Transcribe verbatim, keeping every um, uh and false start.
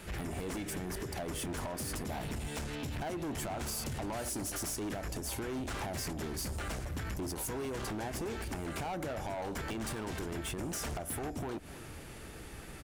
and heavy transportation costs today. Able trucks are licensed to seat up to three passengers. These are fully automatic and cargo hold internal dimensions are four point